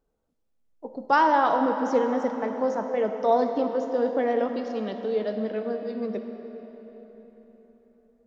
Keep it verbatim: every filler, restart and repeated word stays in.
ocupada o me pusieron a hacer tal cosa, pero todo el tiempo estuve fuera de la oficina, tuvieras mi reconocimiento.